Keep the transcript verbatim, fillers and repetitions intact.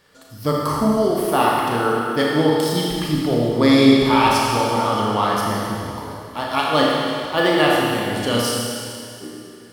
The cool factor that will keep people way past what would otherwise make people cool. I, I, like, I think that's the thing, it's just,